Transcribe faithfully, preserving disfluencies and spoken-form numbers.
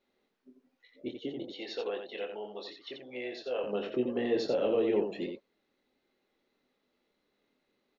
Ikindi cyiza bagira ni umuziki mwiza, amajwi meza aba yumvikana.